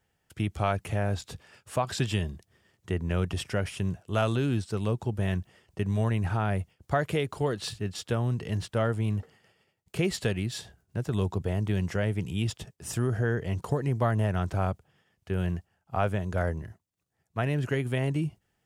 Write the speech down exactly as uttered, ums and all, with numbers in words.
podcast Foxygen did No Destruction. La Luz, the local band, did Morning High. Parquet Courts did Stoned and Starving. Case Studies, another local band, doing Driving East. Through Her, and Courtney Barnett on top doing Avant Gardener. My name is Greg Vandy.